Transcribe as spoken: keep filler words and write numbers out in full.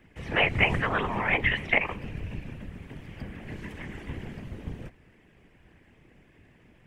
It's made things a little more interesting.